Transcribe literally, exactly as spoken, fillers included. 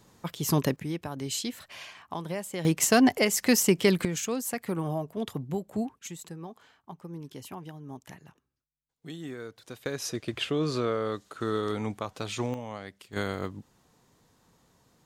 qui sont appuyés par des chiffres. Andreas Eriksson, est-ce que c'est quelque chose, ça, que l'on rencontre beaucoup, justement, en communication environnementale ? Oui, euh, tout à fait. C'est quelque chose euh, que nous partageons avec euh,